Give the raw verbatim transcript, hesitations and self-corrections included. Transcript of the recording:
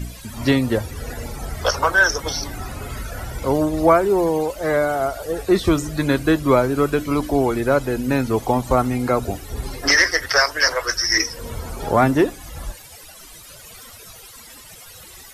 Jinja. Waliwo issues dino eddwaliro de tuli kuwulira de nenzo confirmingako. Nyereke bitambula nga bwe tiri. Wanje?